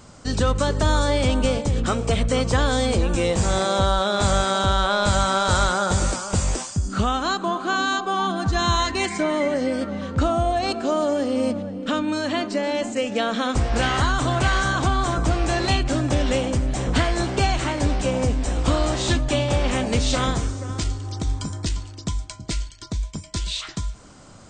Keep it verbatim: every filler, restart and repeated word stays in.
जो बताएंगे हम कहते जाएंगे हाँ, ख्वाबों ख्वाबों जागे सोए खोए खोए हम हैं जैसे यहाँ, राहों राहों धुंधले धुंधले हल्के हल्के होश के हैं निशान।